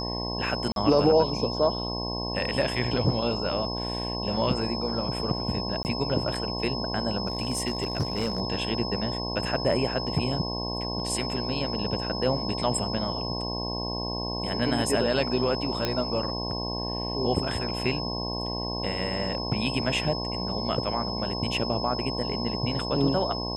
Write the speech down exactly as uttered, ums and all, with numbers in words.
لحد النهارده لا مؤاخذة صح؟ لا غير لا مؤاخذة اه لا مؤاخذة دي جملة مشهورة في الفيلم. لا في جملة في آخر الفيلم، أنا لما بتيجي سيرة الأفلام وتشغيل الدماغ بتحدى أي حد فيها، وتسعين في المية من اللي بتحداهم بيطلعوا فاهمينها غلط. يعني أنا هسألها لك دلوقتي وخلينا نجرب. هو في آخر الفيلم آه بيجي مشهد إن هما طبعا هما الاتنين شبه بعض جدا، لأن الاتنين إخوات وتوأم.